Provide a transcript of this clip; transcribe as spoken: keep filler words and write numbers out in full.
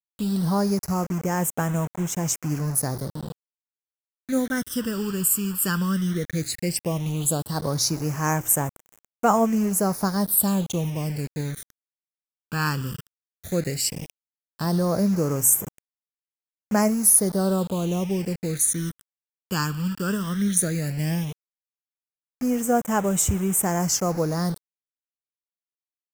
فیل‌های تابیده از بناگوشش بیرون زده بود. نوبت که به او رسید زمانی به پچ پچ با میرزا طباشیری حرف زد و آمیرزا فقط سر جنباند و گفت بله خودشه، علائم درسته. مریض صدا را بالا برد و پرسید درمون داره آمیرزا یا نه؟ میرزا طباشیری سرش را بلند